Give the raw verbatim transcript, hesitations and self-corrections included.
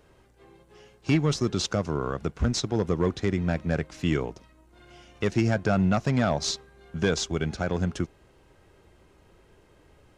He was the discoverer of the principle of the rotating magnetic field. If he had done nothing else, this would entitle him to